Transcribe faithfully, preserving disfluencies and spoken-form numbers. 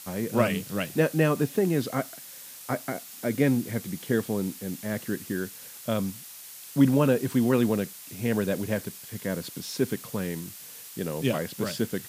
Right, right. Um, right. Now, now the thing is, I, I, I again have to be careful and, and accurate here. Um, we'd want to, if we really want to hammer that, we'd have to pick out a specific claim, you know, yeah, by a specific.